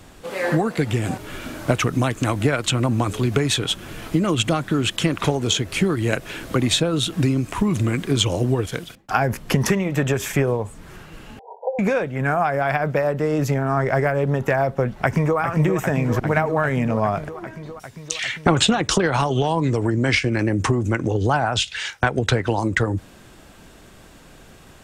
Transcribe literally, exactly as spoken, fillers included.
Work again. That's what Mike now gets on a monthly basis. He knows doctors can't call this a cure yet, but he says the improvement is all worth it. I've continued to just feel good, you know. I, I have bad days, you know, I, I got to admit that, but I can go out and do things without worrying a lot. Now, it's not clear how long the remission and improvement will last. That will take long-term